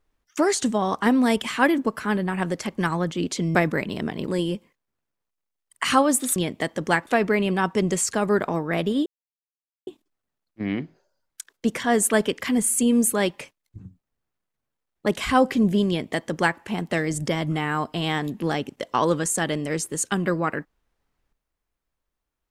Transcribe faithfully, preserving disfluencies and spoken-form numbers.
First of all, I'm like, how did Wakanda not have the technology to vibranium anyway? How is this that the black vibranium not been discovered already? Mm-hmm. Because like it kind of seems like like how convenient that the Black Panther is dead now, and like all of a sudden there's this underwater